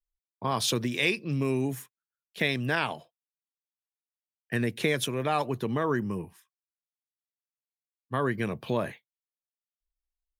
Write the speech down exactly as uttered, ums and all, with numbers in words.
Wow, so the Ayton move came now, and they canceled it out with the Murray move. Murray going to play.